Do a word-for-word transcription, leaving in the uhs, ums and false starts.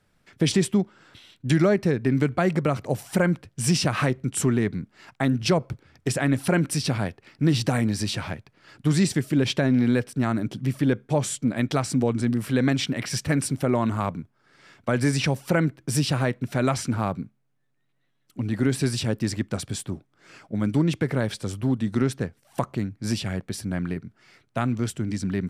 Verstehst du? Die Leute, denen wird beigebracht, auf Fremdsicherheiten zu leben. Ein Job ist eine Fremdsicherheit, nicht deine Sicherheit. Du siehst, wie viele Stellen in den letzten Jahren, wie viele Posten entlassen worden sind, wie viele Menschen Existenzen verloren haben, weil sie sich auf Fremdsicherheiten verlassen haben. Und die größte Sicherheit, die es gibt, das bist du. Und wenn du nicht begreifst, dass du die größte fucking Sicherheit bist in deinem Leben, dann wirst du in diesem Leben